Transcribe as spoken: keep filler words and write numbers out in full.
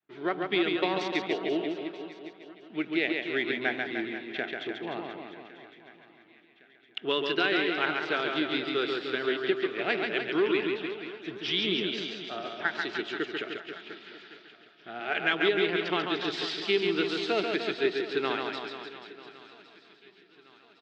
Rugby and basketball would get reading Matthew chapter one. Well, today I have to say I view these verses very differently. I think they're brilliant. It's a genius uh, passage of Scripture. Uh, now, we only have time to just skim the surface of this tonight.